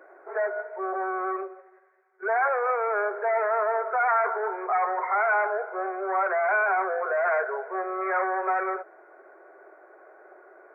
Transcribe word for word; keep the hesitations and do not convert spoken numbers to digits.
تكفرون لن تنفعكم أرحامكم ولا أولادكم يوم القيامة